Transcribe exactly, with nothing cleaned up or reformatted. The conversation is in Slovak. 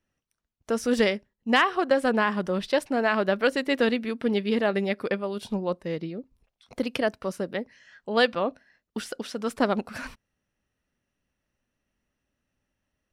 To sú, že náhoda za náhodou, šťastná náhoda. Proste tieto ryby úplne vyhrali nejakú evolučnú lotériu. Trikrát po sebe, lebo už sa, už sa dostávam ku...